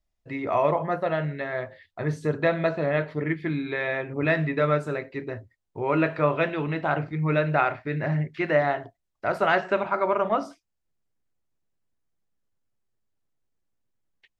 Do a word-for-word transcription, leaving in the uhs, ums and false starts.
دي او اروح مثلا آه، امستردام مثلا هناك في الريف ال- الهولندي ده مثلا كده، واقول لك اغني اغنيه عارفين هولندا عارفين كده يعني. انت اصلا عايز تسافر حاجه بره مصر؟